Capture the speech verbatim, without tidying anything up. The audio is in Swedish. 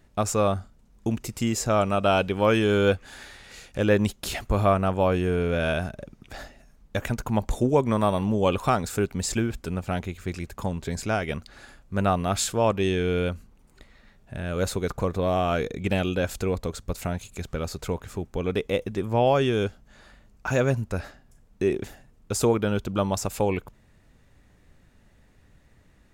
alltså Umtitis hörna där, det var ju, eller nick på hörna var ju, eh, jag kan inte komma på någon annan målchans förutom i slutet när Frankrike fick lite kontringslägen. Men annars var det ju, eh, och jag såg att Courtois gnällde efteråt också på att Frankrike spelar så tråkig fotboll. Och det, det var ju, jag vet inte, det, jag såg den ute bland massa folk.